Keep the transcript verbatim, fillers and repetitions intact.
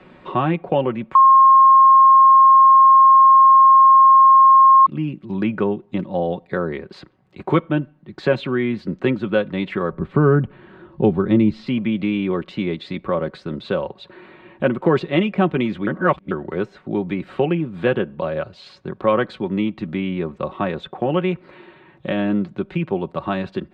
high quality, legal in all areas. Equipment, accessories, and things of that nature are preferred over any C B D or T H C products themselves. And of course, any companies we partner with will be fully vetted by us. Their products will need to be of the highest quality and the people of the highest integrity.